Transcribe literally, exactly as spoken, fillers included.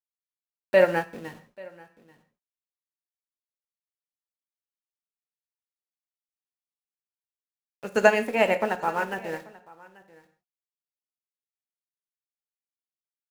pero nacional, pero nacional. Usted también se quedaría con la fama nacional.